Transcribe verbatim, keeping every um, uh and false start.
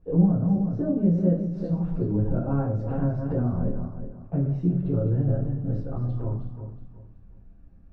At once, Sylvia said softly with her eyes cast down, "I received your letter, Mister Osborne."